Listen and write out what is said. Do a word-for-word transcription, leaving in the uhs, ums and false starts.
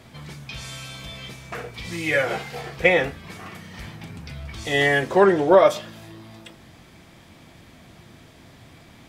the uh, pan, and according to Russ,